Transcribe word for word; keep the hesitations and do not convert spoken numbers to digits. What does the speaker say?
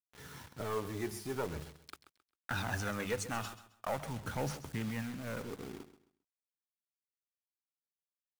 Äh, wie geht es dir damit? Also wenn wir jetzt nach Autokaufprämien äh,